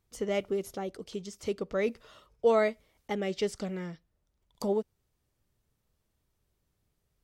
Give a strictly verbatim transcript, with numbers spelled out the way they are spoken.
to that where it's like, okay, just take a break? Or am I just gonna go with